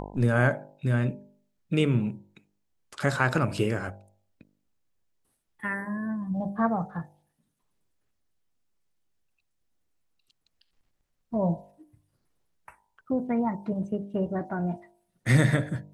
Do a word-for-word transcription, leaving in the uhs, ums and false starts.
เนื้อเนื้อนิ่มคล้ายๆขนมเค้กอะครับอ่านึกภาพออกค่ะโอ้คือจะอยากกินชีสเค้กแล้วตอนเนี้ย